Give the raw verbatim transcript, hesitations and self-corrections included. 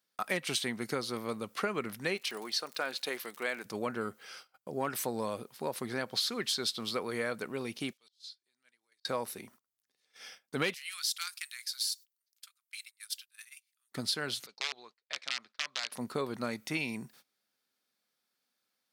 interesting because of uh, the primitive nature. We sometimes take for granted the wonder, wonderful, uh, well, for example, sewage systems that we have that really keep us in many ways healthy. The major U S stock indexes took a beating yesterday. Concerns the global economic comeback from COVID nineteen.